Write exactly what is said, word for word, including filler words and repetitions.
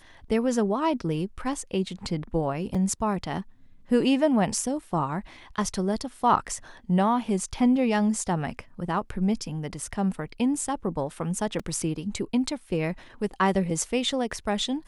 There was a widely press-agented boy in Sparta who even went so far as to let a fox gnaw his tender young stomach without permitting the discomfort inseparable from such a proceeding to interfere with either his facial expression